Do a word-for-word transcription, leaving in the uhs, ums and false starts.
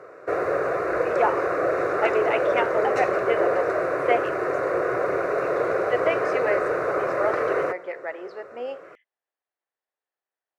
Yeah. I mean, I can't believe that we did it. That's insane. The thing, too, is when these girls are doing their get-readies with me,